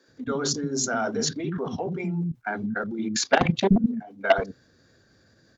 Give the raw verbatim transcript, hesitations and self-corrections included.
doses uh, this week. We're hoping and we expect to, and uh,